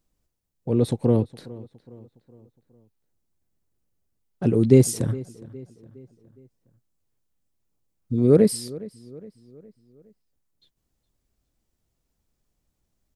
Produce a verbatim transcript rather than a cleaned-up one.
ولا سقراط؟ الأوديسا. هوميوريس.